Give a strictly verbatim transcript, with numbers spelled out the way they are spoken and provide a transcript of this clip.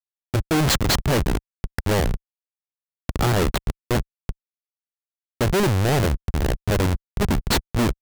The face was heavy, long. Eyes were. The whole manner had a pretty split.